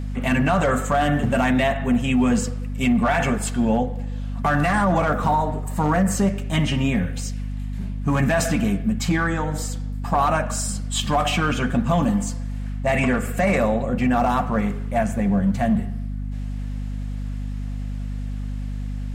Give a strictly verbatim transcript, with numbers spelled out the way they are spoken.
and another friend that I met when he was in graduate school are now what are called forensic engineers who investigate materials, products, structures, or components that either fail or do not operate as they were intended.